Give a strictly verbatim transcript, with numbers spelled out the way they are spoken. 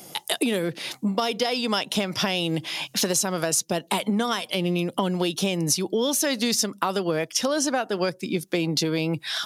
you know, by day you might campaign for the some of us, but at night and in, on weekends you also do some other work. Tell us about the work that you've been doing